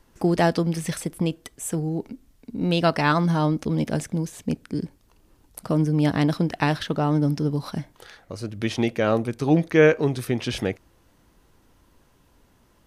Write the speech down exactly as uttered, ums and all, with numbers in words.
Es geht auch darum, dass ich es jetzt nicht so mega gerne habe und darum nicht als Genussmittel konsumiere. Einer kommt eigentlich schon gar nicht unter der Woche. Also du bist nicht gerne betrunken und du findest es schmeckt?